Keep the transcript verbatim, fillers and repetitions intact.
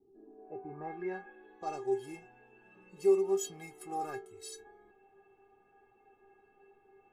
Επιμέλεια, παραγωγή Γιώργος Νι Φλωράκης.